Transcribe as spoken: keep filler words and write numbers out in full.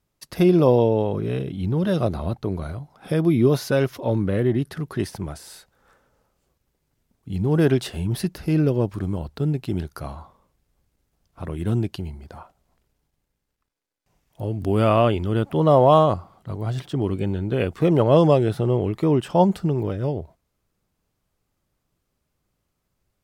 테일러의 이 노래가 나왔던가요? Have Yourself a Merry Little Christmas. 이 노래를 제임스 테일러가 부르면 어떤 느낌일까? 바로 이런 느낌입니다. 어 뭐야 이 노래 또 나와? 라고 하실지 모르겠는데 에프엠 영화음악에서는 올겨울 처음 트는 거예요.